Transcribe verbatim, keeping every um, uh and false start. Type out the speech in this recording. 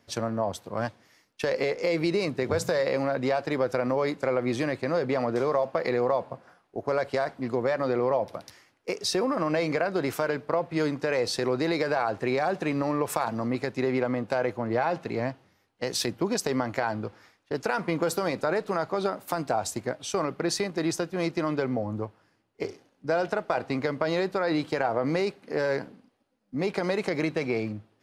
il nostro. Eh. Cioè, è, è evidente, questa è una diatriba tra noi, tra la visione che noi abbiamo dell'Europa e l'Europa, o quella che ha il governo dell'Europa. E se uno non è in grado di fare il proprio interesse, lo delega ad altri, e altri non lo fanno, mica ti devi lamentare con gli altri, eh? Eh, sei tu che stai mancando. Cioè, Trump in questo momento ha detto una cosa fantastica: sono il presidente degli Stati Uniti, non del mondo. E dall'altra parte in campagna elettorale dichiarava make, uh, make America great again.